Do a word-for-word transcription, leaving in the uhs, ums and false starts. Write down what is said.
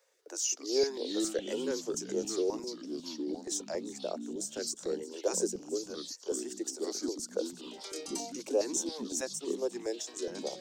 Das Spielen und das Verändern von Situationen ist eigentlich eine Art Bewusstseinstraining. Und das ist im Grunde das Wichtigste für Führungskräfte. Die Grenzen setzen immer die Menschen selber.